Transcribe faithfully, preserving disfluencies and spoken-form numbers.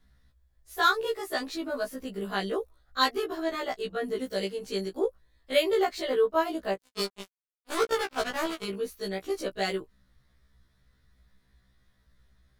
సాంఘిక సంక్షేమ వసతి గృహాల్లో అద్దె భవనాల ఇబ్బందులు తొలగించేందుకు రెండు లక్షల రూపాయలు ఖర్చు చేసి నూతన భవనాలు నిర్మిస్తున్నట్లు చెప్పారు.